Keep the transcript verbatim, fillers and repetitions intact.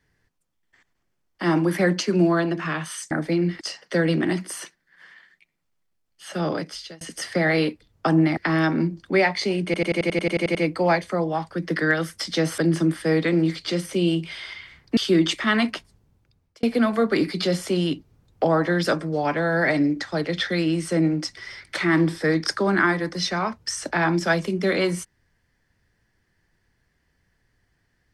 Um, we've heard two more in the past, nerving thirty minutes. So it's just, it's very unnerving. Um, we actually did, did, did, did, did, did go out for a walk with the girls to just find some food, and you could just see huge panic taken over, but you could just see orders of water and toiletries and canned foods going out of the shops. Um, so I think there is